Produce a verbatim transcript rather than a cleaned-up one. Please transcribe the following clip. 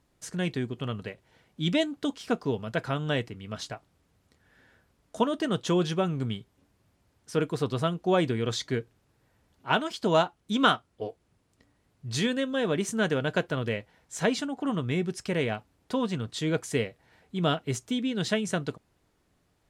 少ないということなので、イベント企画をまた考えてみました。この手の長寿番組、それこそどさんこワイドよろしく、あの人は今を、じゅうねんまえはリスナーではなかったので、最初の頃の名物キャラや当時の中学生、今 エスティービー の社員さんとか